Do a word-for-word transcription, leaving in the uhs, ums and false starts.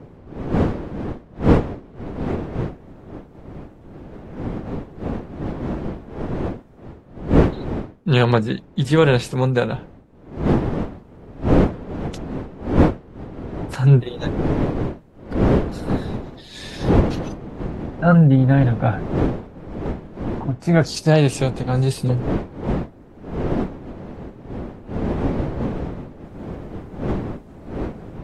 いや、マジ、意地悪な質問だよな。なんでいないなんでいないのか。こっちが聞きたいですよって感じですね。